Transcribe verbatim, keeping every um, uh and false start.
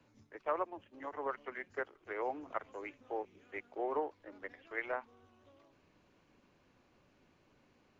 Les habla Monseñor Roberto Lister León, arzobispo de Coro, en Venezuela.